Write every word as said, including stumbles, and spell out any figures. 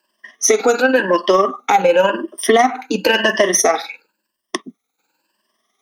Se encuentran el motor, alerón, flap y tren de aterrizaje.